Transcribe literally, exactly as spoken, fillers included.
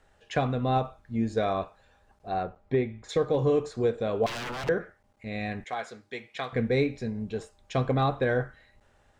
chum them up, use uh, uh, big circle hooks with a wire leader, and try some big chunking baits and just chunk them out there.